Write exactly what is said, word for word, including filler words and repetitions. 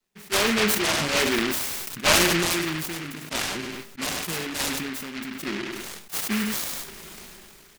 Famous letters, born in nineteen seventy-five, not till nineteen seventy-two, speaks